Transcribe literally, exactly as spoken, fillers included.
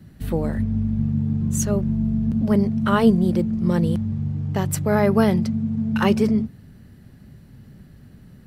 for. So, when I needed money, that's where I went. I didn't